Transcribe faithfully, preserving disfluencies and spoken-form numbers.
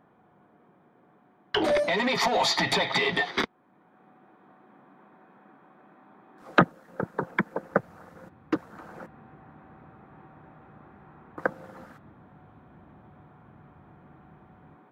Enemy force detected.